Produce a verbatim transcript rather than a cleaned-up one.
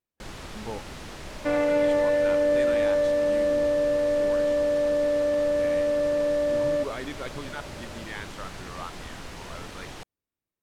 Boh. They and I asked you for it. Uh, who, I, didn't, I told you not to give me the answer until you're on the air. I was like,